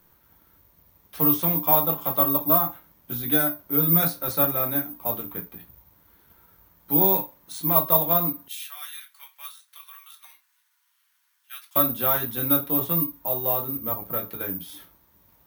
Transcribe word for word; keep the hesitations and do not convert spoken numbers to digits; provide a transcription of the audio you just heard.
Tursun Qodir qatorliqlar bizga o'lmas asarlarni qoldirib ketdi. Bu ismi atalgan shoir kompozitorlarimizning yotgan joyi jannat olsun, Allohdan mag'firat tilaymiz.